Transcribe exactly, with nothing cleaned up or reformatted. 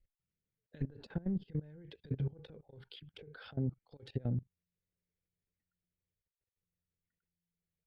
At the time he married a daughter of Kublai Khan Kotyaan.